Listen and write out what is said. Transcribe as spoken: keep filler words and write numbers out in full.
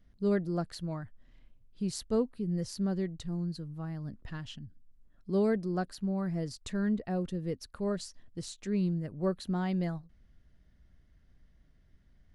Lord Luxmore. He spoke in the smothered tones of violent passion. Lord Luxmore has turned out of its course the stream that works my mill.